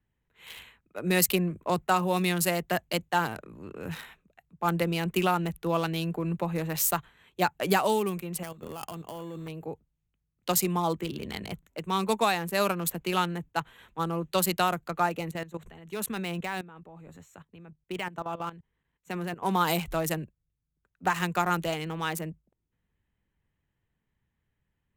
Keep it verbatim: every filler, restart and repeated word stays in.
myöskin ottaa huomioon se, että, että pandemian tilanne tuolla niin kuin pohjoisessa ja, ja Oulunkin seudulla on ollut niin kuin tosi maltillinen. Et, et mä oon koko ajan seurannut sitä tilannetta. Mä oon ollut tosi tarkka kaiken sen suhteen, että jos mä menen käymään pohjoisessa, niin mä pidän tavallaan semmoisen omaehtoisen, vähän karanteeninomaisen